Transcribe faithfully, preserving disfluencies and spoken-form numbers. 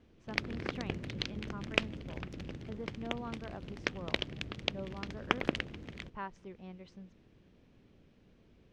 something strange and incomprehensible, as if no longer of this world, no longer earthly, passed through Anderson's